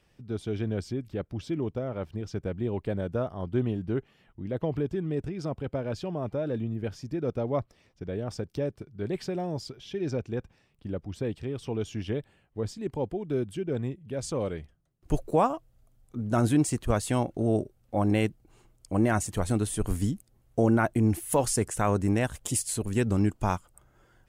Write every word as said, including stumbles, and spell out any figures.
de ce génocide qui a poussé l'auteur à venir s'établir au Canada en deux mille deux, où il a complété une maîtrise en préparation mentale à l'Université d'Ottawa. C'est d'ailleurs cette quête de l'excellence chez les athlètes qui l'a poussé à écrire sur le sujet. Voici les propos de Dieudonné Gassore. Pourquoi, dans une situation où on est, on est en situation de survie, on a une force extraordinaire qui survient de nulle part?